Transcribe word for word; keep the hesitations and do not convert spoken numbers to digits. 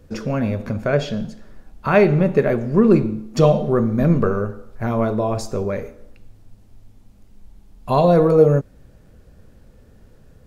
twenty of Confessions, I admit that I really don't remember how I lost the weight. All I really remember